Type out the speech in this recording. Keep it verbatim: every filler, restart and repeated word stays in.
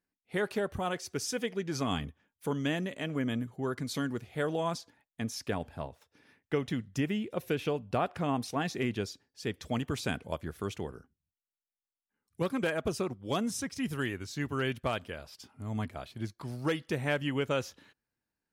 Hair care products specifically designed for men and women who are concerned with hair loss and scalp health. Go to diviofficial.com slash Aegis. Save twenty percent off your first order. Welcome to episode one sixty-three of the Super Age Podcast. Oh my gosh, it is great to have you with us.